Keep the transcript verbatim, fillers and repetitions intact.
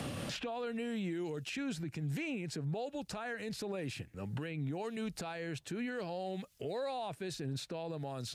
Installer near you, or choose the convenience of mobile tire installation. They'll bring your new tires to your home or office and install them on site.